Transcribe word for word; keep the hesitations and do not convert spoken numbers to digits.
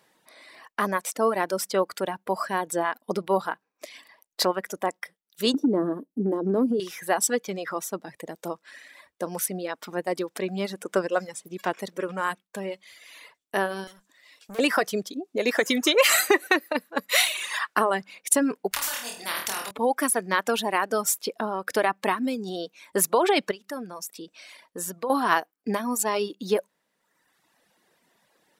a nad tou radosťou, ktorá pochádza od Boha. Človek to tak vidí na, na mnohých zasvetených osobách, teda to, to musím ja povedať úprimne, že tuto vedľa mňa sedí páter Bruno a to je... Uh, nelichotím ti, nelichotím ti. Ale chcem upozorniť na to, alebo poukázať na to, že radosť, uh, ktorá pramení z Božej prítomnosti, z Boha, naozaj je